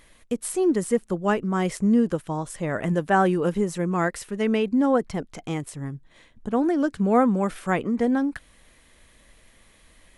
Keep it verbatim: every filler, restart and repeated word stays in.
It seemed as if the white mice knew the false hare and the value of his remarks, for they made no attempt to answer him, but only looked more and more frightened and uncomfortable.